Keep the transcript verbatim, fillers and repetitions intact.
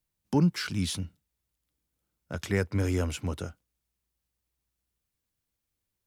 Bund schließen, erklärt Miriams Mutter.